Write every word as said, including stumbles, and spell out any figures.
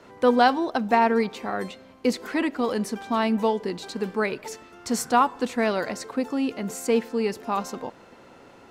The level of battery charge is critical in supplying voltage to the brakes to stop the trailer as quickly and safely as possible.